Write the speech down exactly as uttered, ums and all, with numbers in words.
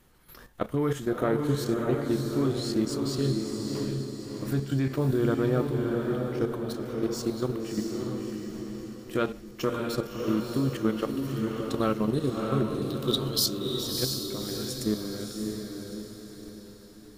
Après, ouais, je suis d'accord avec toi, c'est vrai que les pauses, c'est essentiel. En fait, tout dépend de la manière dont tu vas commencer à travailler. Si, exemple, tu, tu, vas, tu vas commencer à travailler tôt, tu vas genre beaucoup de temps dans la journée, et vraiment, les pauses, en fait, c'est bien, ça te permet de rester... Euh,